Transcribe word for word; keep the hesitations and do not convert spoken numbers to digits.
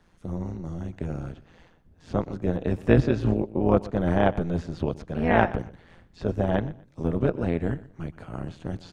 Oh my God. Something's gonna, if this is w what's gonna happen, this is what's gonna yeah. happen. So then, a little bit later, my car starts